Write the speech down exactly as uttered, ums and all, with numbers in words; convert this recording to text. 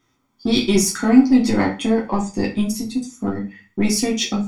He is currently director of the Institute for Research of